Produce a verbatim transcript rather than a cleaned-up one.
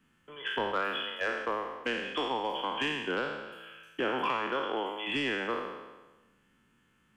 voor mij ben je toch wel wat gaan vinden. Ja, hoe ga je dat organiseren?